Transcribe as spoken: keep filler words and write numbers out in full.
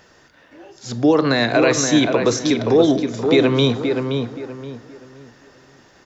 Сборная России по баскетболу в Перми.